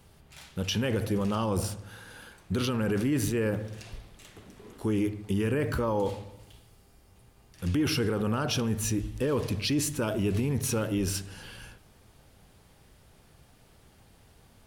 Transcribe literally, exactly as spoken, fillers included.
Znači, negativan nalaz državne revizije koji je rekao bivšoj gradonačelnici, evo ti čista jedinica iz